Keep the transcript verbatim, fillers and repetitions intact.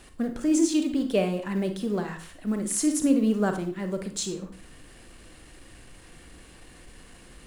When it pleases you to be gay, I make you laugh. And when it suits me to be loving, I look at you.